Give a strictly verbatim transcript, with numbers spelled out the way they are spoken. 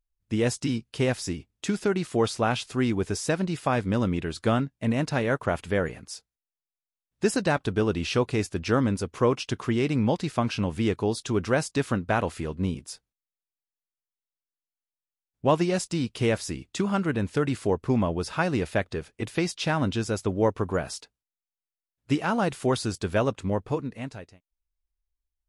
The S D K F C two thirty-four dash three with a seventy-five millimeter gun and anti-aircraft variants. This adaptability showcased the Germans' approach to creating multifunctional vehicles to address different battlefield needs. While the S D K F C two thirty-four Puma was highly effective, it faced challenges as the war progressed. The Allied forces developed more potent anti-tank